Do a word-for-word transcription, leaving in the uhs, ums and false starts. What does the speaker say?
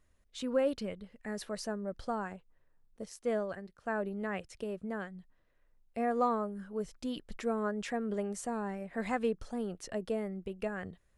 She waited, as for some reply. The still and cloudy night gave none. Ere long, with deep-drawn trembling sigh, her heavy plaint again begun.